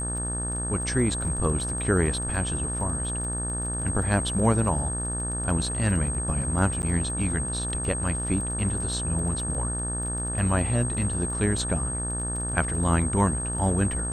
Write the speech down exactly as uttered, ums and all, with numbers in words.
What trees composed the curious patches of forest? And perhaps more than all, I was animated by a mountaineer's eagerness to get my feet into the snow once more, and my head into the clear sky, after lying dormant all winter